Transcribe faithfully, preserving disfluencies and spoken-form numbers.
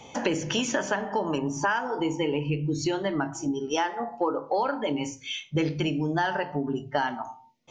Las pesquisas han comenzado desde la ejecución de Maximiliano por órdenes del Tribunal Republicano.